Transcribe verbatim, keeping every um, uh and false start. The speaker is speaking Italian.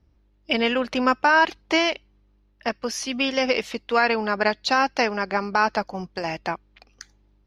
E nell'ultima parte è possibile effettuare una bracciata e una gambata completa.